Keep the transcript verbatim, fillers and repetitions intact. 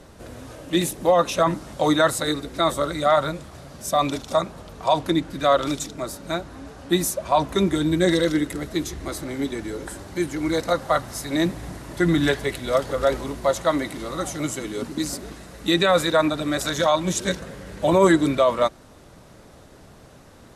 Biz bu akşam oylar sayıldıktan sonra yarın sandıktan halkın iktidarının çıkmasını, biz halkın gönlüne göre bir hükümetin çıkmasını ümit ediyoruz. Biz Cumhuriyet Halk Partisi'nin tüm milletvekili olarak ve ben grup başkan vekili olarak şunu söylüyorum. Biz yedi Haziran'da da mesajı almıştık, ona uygun davrandık.